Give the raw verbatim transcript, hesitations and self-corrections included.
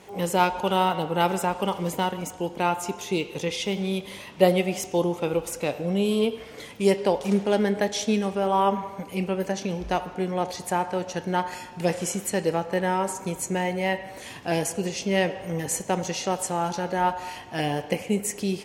zákona nebo návrh zákona o mezinárodní spolupráci při řešení daňových sporů v Evropské unii. Je to implementační novela, implementační lhůta uplynula třicátého června dva tisíce devatenáct, nicméně skutečně se tam řešila celá řada technických